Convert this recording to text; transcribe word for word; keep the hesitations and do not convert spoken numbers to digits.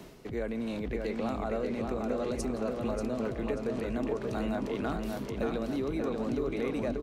அப்படின்னு நீங்கள் என்கிட்ட கேட்கலாம். அதாவது நேற்று வந்து வரலட்சுமி சரத்குமார் வந்து அவங்க ட்விட்டர் பேஜில் என்ன போட்டிருந்தாங்க அப்படின்னா, அதில் வந்து யோகி பாபு வந்து ஒரு லேடி